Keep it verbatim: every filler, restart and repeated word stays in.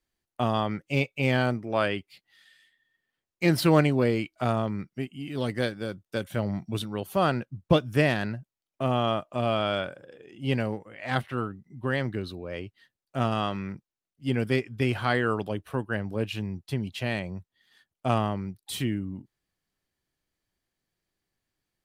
Um, and, and like, and so anyway, um, like that, that, that film wasn't real fun, but then, uh, uh, you know, after Graham goes away, um, you know, they, they hire like program legend Timmy Chang, um, to